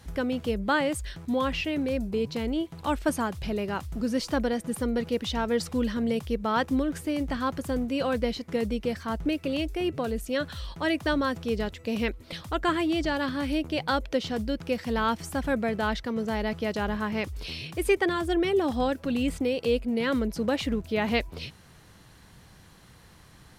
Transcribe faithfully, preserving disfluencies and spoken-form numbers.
कमी के बायस मुआशरे में बेचैनी और फसाद फैलेगा। गुज़िश्ता बरस दिसंबर के पेशावर स्कूल हमले के बाद मुल्क से इंतहा पसंदी और दहशतगर्दी के खात्मे के लिए कई पॉलिसियाँ और इक़दाम किए जा चुके हैं और कहा यह जा रहा है कि अब तशद्दुद के खिलाफ सफ़र बर्दाश्त का मुजाहरा किया जा रहा है। इसी तनाज़ुर में लाहौर पुलिस ने एक नया मंसूबा शुरू किया है।